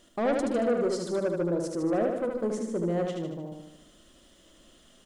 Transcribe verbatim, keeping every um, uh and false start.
Altogether, this is one of the most delightful places imaginable.